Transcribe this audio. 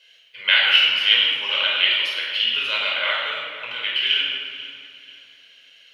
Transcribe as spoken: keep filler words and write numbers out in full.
Im Märkischen Museum wurde eine Retrospektive seiner Werke unter dem Titel